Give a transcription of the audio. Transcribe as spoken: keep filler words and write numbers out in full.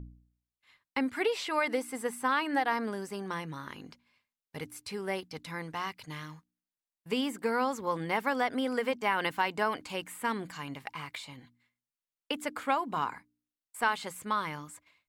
I'm pretty sure this is a sign that I'm losing my mind, but it's too late to turn back now. These girls will never let me live it down if I don't take some kind of action. It's a crowbar. Sasha smiles,